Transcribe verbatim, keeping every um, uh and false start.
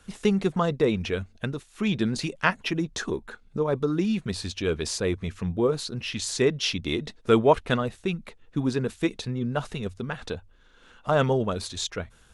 Think of my danger and the freedoms he actually took, though I believe Missus Jervis saved me from worse, and she said she did, though what can I think, who was in a fit and knew nothing of the matter? I am almost distracted.